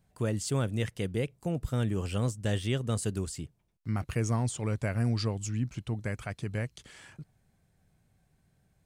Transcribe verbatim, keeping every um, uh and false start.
Coalition Avenir Québec comprend l'urgence d'agir dans ce dossier. Ma présence sur le terrain aujourd'hui, plutôt que d'être à Québec,